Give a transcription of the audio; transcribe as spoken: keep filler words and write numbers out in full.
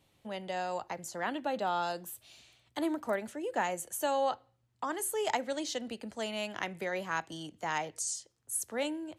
window. I'm surrounded by dogs and I'm recording for you guys. So honestly, I really shouldn't be complaining. I'm very happy that spring